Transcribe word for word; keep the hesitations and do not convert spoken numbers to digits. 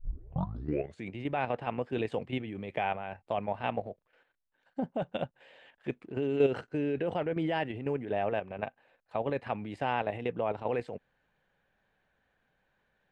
สิ่งที่ที่บ้านเขาทำก็คือเลยส่งพี่ไปอยู่อเมริกามาตอนมห้ามหกคือคือคือด้วยความที่มีญาติอยู่ที่นู่นอยู่แล้วแหละแบบนั้นอ่ะเขาก็เลยทำวีซ่าอะไรให้เรียบร้อยแล้วเขาก็เลยส่ง